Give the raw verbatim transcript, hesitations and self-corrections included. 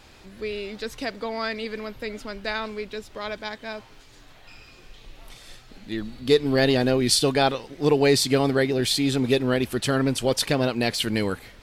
we just kept going. Even when things went down, we just brought it back up. You're getting ready. I know you still got a little ways to go in the regular season. We're getting ready for tournaments. What's coming up next for Newark?